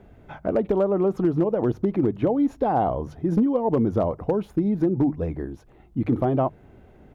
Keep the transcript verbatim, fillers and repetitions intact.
I'd like to let our listeners know that we're speaking with Joey Styles. His new album is out, Horse Thieves and Bootleggers. You can find out